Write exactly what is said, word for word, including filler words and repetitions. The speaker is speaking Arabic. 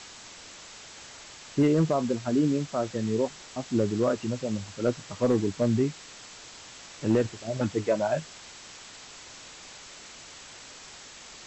في ينفع عبد الحليم ينفع كان يروح حفلة دلوقتي مثلا من حفلات التخرج والفان دي اللي هي بتتعمل في الجامعات؟